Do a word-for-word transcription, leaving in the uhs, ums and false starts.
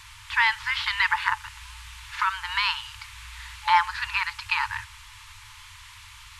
Transition never happened from the maid, and we couldn't get it together.